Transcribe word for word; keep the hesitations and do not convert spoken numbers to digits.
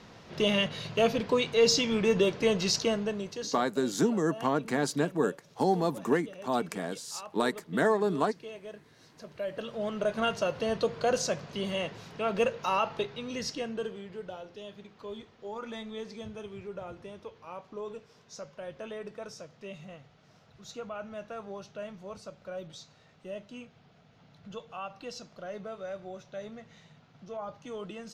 हैं या फिर कोई ऐसी वीडियो देखते हैं जिसके अंदर नीचे By the Zoomer Podcast Network, home of great podcasts like Marilyn Light. अगर सबटाइटल ऑन रखना चाहते हैं तो कर सकती हैं। तो अगर आप इंग्लिश के अंदर वीडियो डालते हैं फिर कोई और लैंग्वेज के अंदर वीडियो डालते हैं तो आप लोग सबटाइटल ऐड कर सकते हैं। उसके बाद में आता है वॉच टाइम फॉर सब्सक्राइब्स, यह कि जो आपके सब्सक्राइब है वह वॉच टाइम जो आपकी ऑडियंस